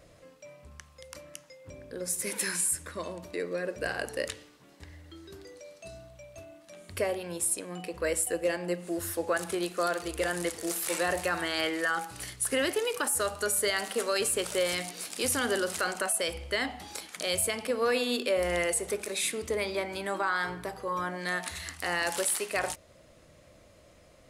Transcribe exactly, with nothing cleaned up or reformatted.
lo stetoscopio, guardate, carinissimo anche questo, grande puffo, quanti ricordi, grande puffo, Gargamella. Scrivetemi qua sotto se anche voi siete, io sono dell'ottantasette, eh, se anche voi eh, siete cresciute negli anni novanta con eh, questi cartoni